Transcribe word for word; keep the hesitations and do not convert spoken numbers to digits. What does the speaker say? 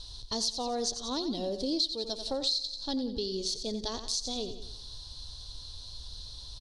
As far as I know, these were the first honeybees in that state.